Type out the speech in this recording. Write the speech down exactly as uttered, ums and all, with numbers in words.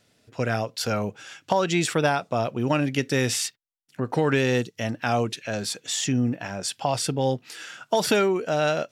put out. So apologies for that, but we wanted to get this recorded and out as soon as possible. Also, uh,